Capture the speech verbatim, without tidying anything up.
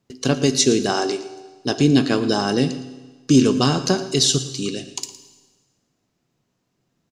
Trapezioidali. La pinna caudale bilobata e sottile.